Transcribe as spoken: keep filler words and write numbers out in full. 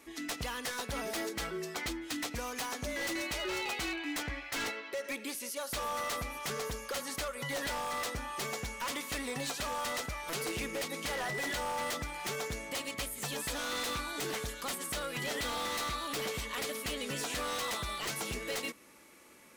Ghana girl, Lola lady. Baby, this is your song, cause the story they long, and the feeling is strong. But to you, baby girl, I belong. Baby, this is your song, cause the story they long, and the feeling is strong. And to you, baby.